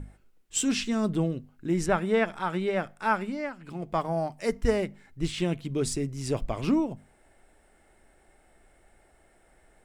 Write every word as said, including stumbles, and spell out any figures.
Ce chien dont les arrière-arrière-arrière-grands-parents étaient des chiens qui bossaient dix heures par jour,